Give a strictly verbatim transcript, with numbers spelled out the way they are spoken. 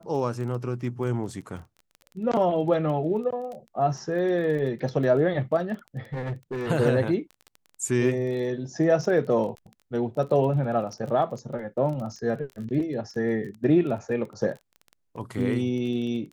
o hacen otro tipo de música? No, bueno, uno hace, casualidad vive en España, este, desde aquí, Sí, él sí hace de todo, le gusta todo en general, hace rap, hace reggaetón, hace R and B, hace drill, hace lo que sea. ok. Y